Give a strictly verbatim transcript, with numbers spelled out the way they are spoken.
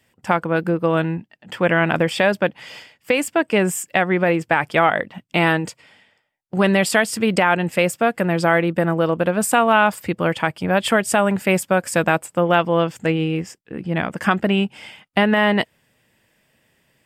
talk about Google and Twitter on other shows, but Facebook is everybody's backyard. And when there starts to be doubt in Facebook, and there's already been a little bit of a sell-off, people are talking about short selling Facebook. So that's the level of the, you know, the company. And then